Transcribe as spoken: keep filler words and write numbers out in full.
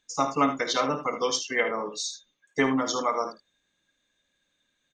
Està flanquejada per dos rierols, té una zona de